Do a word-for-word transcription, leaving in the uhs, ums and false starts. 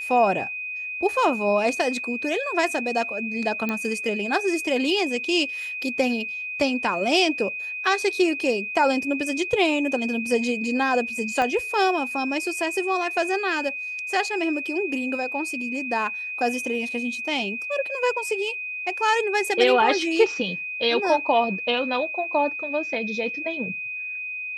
Fora. Por favor, a história de cultura, ele não vai saber dar co- lidar com as nossas estrelinhas. Nossas estrelinhas aqui, que tem, tem talento, acha que o quê? Talento não precisa de treino, talento não precisa de, de nada, precisa de- só de fama, fama e sucesso e vão lá e fazer nada. Você acha mesmo que um gringo vai conseguir lidar com as estrelinhas que a gente tem? Claro que não vai conseguir. É claro, ele não vai saber nem Eu pra onde acho que ir. sim. Eu Não. concordo. Eu não concordo com você de jeito nenhum.